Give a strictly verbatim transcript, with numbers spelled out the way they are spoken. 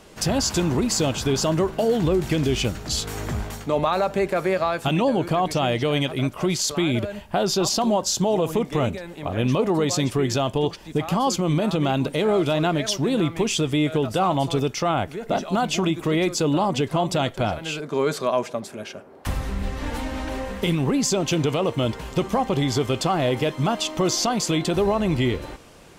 Test and research this under all load conditions. A normal car tire going at increased speed has a somewhat smaller footprint, while in motor racing, for example, the car's momentum and aerodynamics really push the vehicle down onto the track. That naturally creates a larger contact patch. In research and development, the properties of the tire get matched precisely to the running gear.